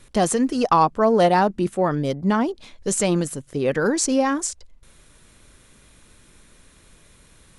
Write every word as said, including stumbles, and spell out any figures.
"Doesn't the opera let out before midnight, the same as the theaters?" he asked.